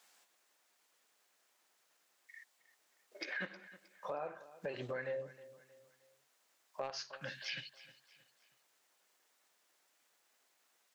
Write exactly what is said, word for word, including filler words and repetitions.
Claro, Redborn é clássico, né?